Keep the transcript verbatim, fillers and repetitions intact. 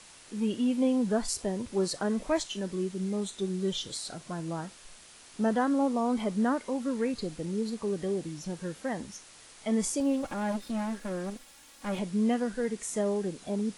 The evening thus spent was unquestionably the most delicious of my life. Madame Lalande had not overrated the musical abilities of her friends, and the singing I here heard I had never heard excelled in any